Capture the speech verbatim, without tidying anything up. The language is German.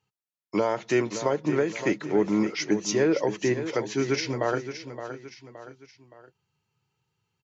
Nach dem Zweiten Weltkrieg wurden speziell auf den französischen Markt